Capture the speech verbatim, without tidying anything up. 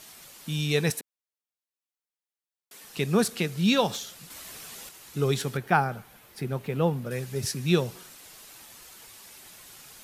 Y en este que no es que Dios lo hizo pecar, sino que el hombre decidió